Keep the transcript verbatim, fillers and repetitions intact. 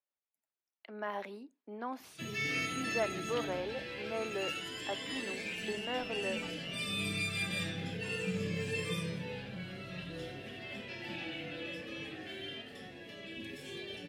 Marie Nancy Suzanne Borel naît le à Toulon et meurt le